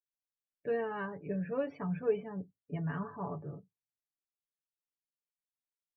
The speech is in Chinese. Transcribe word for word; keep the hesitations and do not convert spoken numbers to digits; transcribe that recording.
对啊，有时候享受一下也蛮好的。